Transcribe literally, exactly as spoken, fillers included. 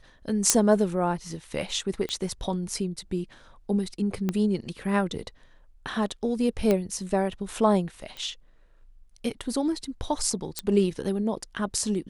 and some other varieties of fish with which this pond seemed to be almost inconveniently crowded, had all the appearance of veritable flying fish. It was almost impossible to believe that they were not absolutely